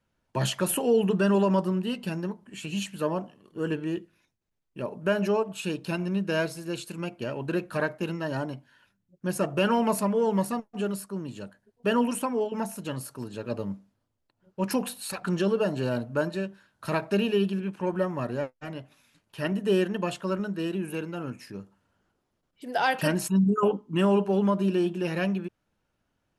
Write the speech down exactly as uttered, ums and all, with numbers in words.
Başkası oldu ben olamadım diye kendimi şey hiçbir zaman öyle bir ya bence o şey kendini değersizleştirmek ya. O direkt karakterinden yani. Mesela ben olmasam o olmasam canı sıkılmayacak. Ben olursam o olmazsa canı sıkılacak adamın. O çok sakıncalı bence yani. Bence karakteriyle ilgili bir problem var. Yani kendi değerini başkalarının değeri üzerinden ölçüyor. Şimdi arkadaş Kendisinin ne, ol- ne olup olmadığı ile ilgili herhangi bir